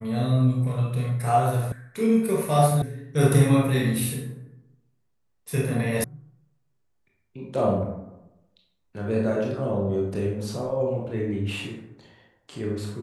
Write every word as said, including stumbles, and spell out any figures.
caminhando, quando eu tô em casa, tudo que eu faço, eu tenho uma playlist. Você também é? Então, na verdade não, eu tenho só uma playlist que eu escuto